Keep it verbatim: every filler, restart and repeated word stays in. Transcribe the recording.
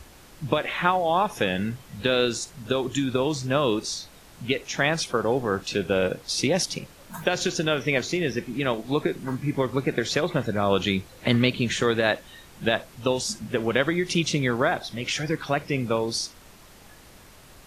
but how often does do those notes get transferred over to the C S team? That's just another thing I've seen is if you know look at when people look at their sales methodology and making sure that that those that whatever you're teaching your reps, make sure they're collecting those